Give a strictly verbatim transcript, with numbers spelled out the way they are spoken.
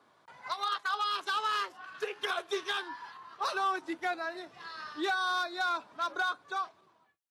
Awas, awas, awas. Chicken, chicken. Halo, chicken aja. Ya, ya, nabrak, cok.